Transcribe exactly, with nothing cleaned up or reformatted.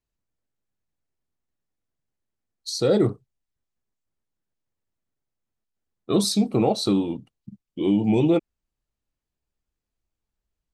Sério? Eu sinto, nossa, eu, eu mando.